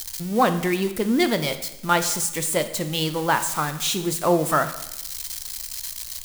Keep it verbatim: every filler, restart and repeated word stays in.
"Wonder you can live in it," my sister said to me the last time she was over.